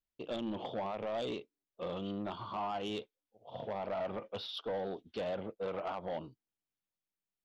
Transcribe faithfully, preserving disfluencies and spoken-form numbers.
yn chwarae yng nghae chwarae'r ysgol ger yr afon.